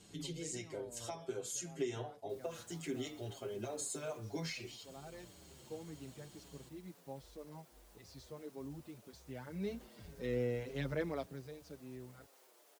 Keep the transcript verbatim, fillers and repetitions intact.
Utilisé comme frappeur suppléant, en particulier contre les lanceurs gauchers. Come gli impianti sportivi possono e si sono evoluti in questi anni e, e avremo la presenza di una